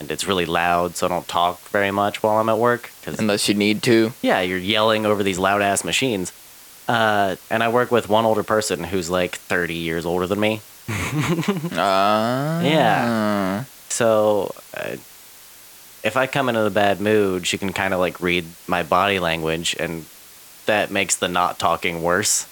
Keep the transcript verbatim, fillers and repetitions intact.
and it's really loud, so I don't talk very much while I'm at work. Cause, Unless you need to. Yeah, you're yelling over these loud-ass machines. Uh, and I work with one older person who's like thirty years older than me. uh, yeah. So uh, if I come into a bad mood, she can kind of like read my body language, and that makes the not talking worse.